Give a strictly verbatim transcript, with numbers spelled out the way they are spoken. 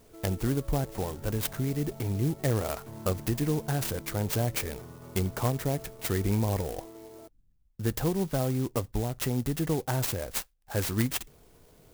and through the platform that has created a new era of digital asset transaction in contract trading model. The total value of blockchain digital assets has reached